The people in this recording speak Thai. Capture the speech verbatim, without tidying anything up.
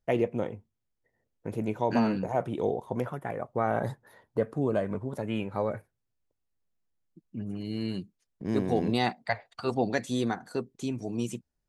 ใกล้เดฟหน่อยมันเทคนิคอลบ้างอืมแต่ถ้า พี โอ เขาไม่เข้าใจหรอกว่าเดฟพูดอะไรเหมือนพูดภาษาจีนเขาอะอืมคืออืมผมเนี่ยกับคือผมกับทีมอ่ะคือทีมผมมีสิบ